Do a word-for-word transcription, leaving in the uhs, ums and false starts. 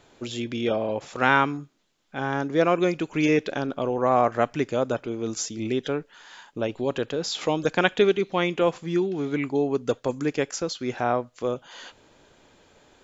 G B of RAM, and we are not going to create an Aurora replica that we will see later like what it is. From the connectivity point of view, we will go with the public access. We have uh,